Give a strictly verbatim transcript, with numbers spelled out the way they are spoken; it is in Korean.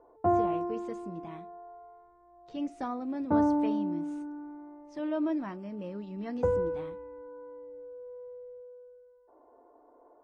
알고 있었습니다. King Solomon was famous. 솔로몬 왕은 매우 유명했습니다.